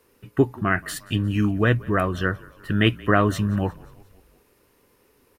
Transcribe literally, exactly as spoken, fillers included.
It bookmarks a new web browser to make browsing more